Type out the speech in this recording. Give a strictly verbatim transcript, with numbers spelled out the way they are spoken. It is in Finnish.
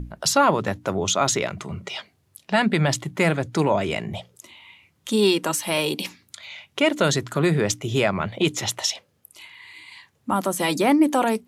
saavutettavuusasiantuntija. Lämpimästi tervetuloa, Jenni. Kiitos, Heidi. Kertoisitko lyhyesti hieman itsestäsi? Mä oon tosiaan Jenni Tori,